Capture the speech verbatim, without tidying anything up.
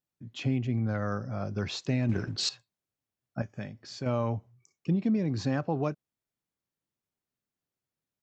changing their uh, their standards, I think. So, can you give me an example? What